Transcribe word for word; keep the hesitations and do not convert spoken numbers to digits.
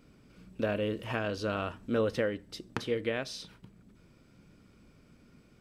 that it has uh, military t tear gas.